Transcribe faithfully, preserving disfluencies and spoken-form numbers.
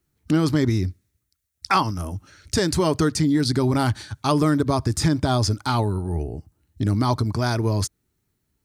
It was maybe, I don't know, ten, twelve, thirteen years ago when I, I learned about the ten thousand hour rule. You know, Malcolm Gladwell